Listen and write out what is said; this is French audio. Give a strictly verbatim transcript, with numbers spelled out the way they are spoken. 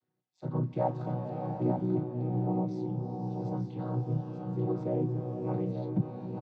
cinquante-quatre, Paris, soixante-quinze, zéro seize, Paris.